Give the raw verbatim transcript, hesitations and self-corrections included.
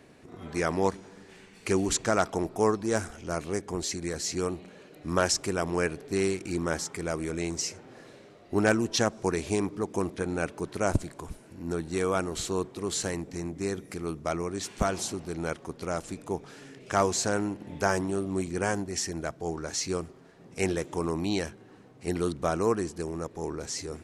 de amor que busca la concordia, la reconciliación, más que la muerte y más que la violencia. Una lucha, por ejemplo, contra el narcotráfico nos lleva a nosotros a entender que los valores falsos del narcotráfico causan daños muy grandes en la población, en la economía, en los valores de una población.